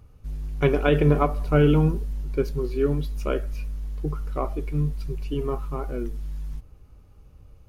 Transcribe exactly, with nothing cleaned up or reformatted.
Eine eigene Abteilung des Museums zeigt Druckgrafiken zum Thema Hl.